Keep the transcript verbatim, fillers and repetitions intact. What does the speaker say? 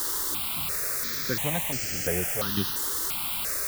Personas con sesenta y ocho años